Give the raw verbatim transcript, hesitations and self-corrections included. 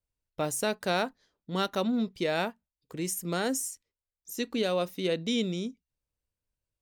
Pasaka, mwaka mpya, Christmas, siku ya wafia dini,